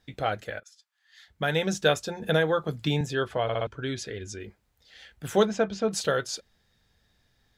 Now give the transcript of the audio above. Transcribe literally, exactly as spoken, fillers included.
podcast. My name is Dustin, and I work with Dean Zierfaw to produce A to Z. Before this episode starts,